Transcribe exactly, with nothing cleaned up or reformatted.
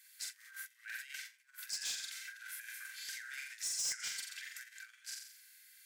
Many physicians would benefit from hearing this discussion, particularly those